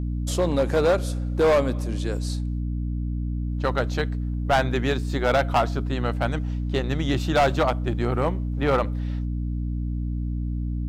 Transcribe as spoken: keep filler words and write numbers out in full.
Sonuna kadar devam ettireceğiz. Çok açık. Ben de bir sigara karşıtıyım efendim. Kendimi Yeşil Ağacı addediyorum diyorum.